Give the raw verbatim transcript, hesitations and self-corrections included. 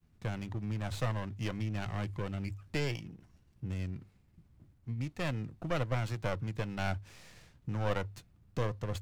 niin kuin minä sanon ja minä aikoinani tein, niin miten, kuvaile vähän sitä, että miten nämä nuoret toivottavasti